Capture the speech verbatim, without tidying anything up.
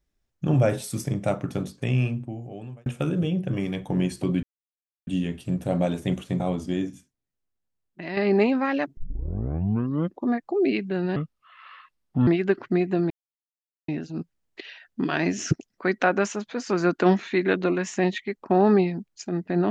Não vai te sustentar por tanto tempo, ou não vai te fazer bem também, né? Comer isso todo dia, quem trabalha cem por cento às vezes. É, e nem vale a pena comer comida, né? Comida, comida mesmo. Mas, coitada dessas pessoas. Eu tenho um filho adolescente que come, você não tem